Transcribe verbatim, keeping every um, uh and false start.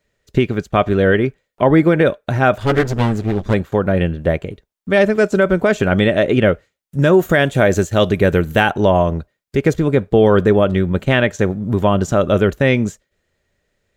peak of its popularity, are we going to have hundreds of millions of people playing Fortnite in a decade? I mean, I think that's an open question. I mean, uh, you know, no franchise has held together that long because people get bored. They want new mechanics. They move on to some other things.